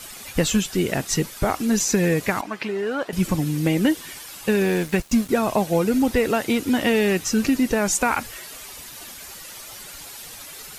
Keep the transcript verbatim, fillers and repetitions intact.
Jeg synes, det er til børnenes øh, gavn og glæde, at de får nogle mande øh, værdier og rollemodeller ind øh, tidligt i deres start.